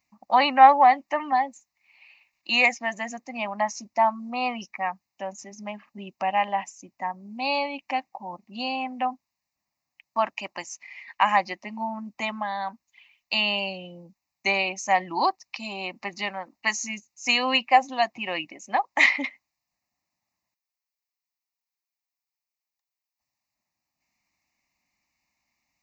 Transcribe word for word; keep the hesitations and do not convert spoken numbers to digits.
hoy no aguanto más. Y después de eso tenía una cita médica, entonces me fui para la cita médica corriendo, porque pues, ajá, yo tengo un tema eh, de salud que pues yo no, pues si, si ubicas la tiroides, ¿no?